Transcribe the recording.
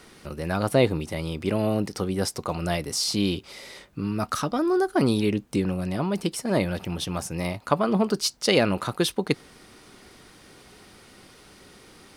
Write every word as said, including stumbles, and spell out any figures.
ので長財布みたいにビローンって飛び出すとかもないですし、まあカバンの中に入れるっていうのがねあんまり適さないような気もしますね。カバンのほんとちっちゃいあの隠しポケット